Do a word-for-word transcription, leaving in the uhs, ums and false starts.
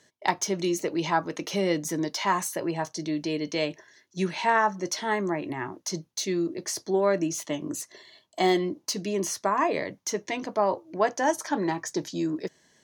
activities that we have with the kids and the tasks that we have to do day to day. You have the time right now to, to explore these things and to be inspired, to think about what does come next if you, if